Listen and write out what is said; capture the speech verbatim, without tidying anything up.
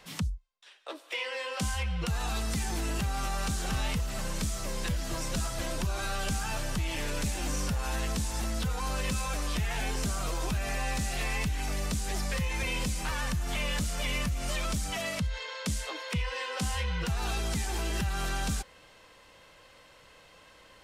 I'm feeling like love tonight. There's no stopping what I feel inside. Throw your cares away, 'cause baby I am here to stay. I'm feeling like love tonight.